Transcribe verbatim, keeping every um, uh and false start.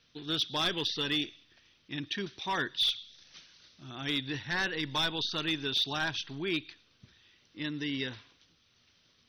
this Bible study in two parts. Uh, I had a Bible study this last week in the uh,